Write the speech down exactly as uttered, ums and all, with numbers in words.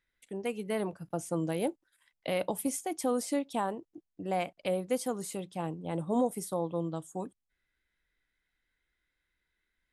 günde giderim kafasındayım. E, ofiste çalışırkenle evde çalışırken yani home office olduğunda full